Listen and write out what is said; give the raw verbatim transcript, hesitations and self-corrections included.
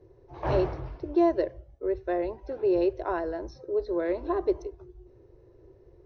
ate together, referring to the eight islands which were inhabited.